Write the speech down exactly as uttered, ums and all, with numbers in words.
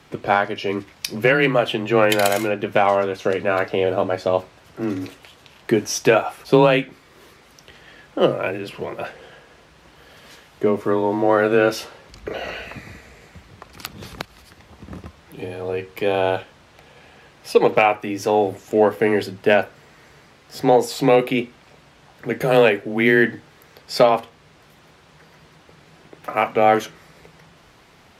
the packaging. Very much enjoying that. I'm going to devour this right now. I can't even help myself. Mm, good stuff. So, like, oh, I just want to go for a little more of this. Yeah, like, uh, something about these old Four Fingers of Death. It smells smoky, but kind of like weird, soft hot dogs.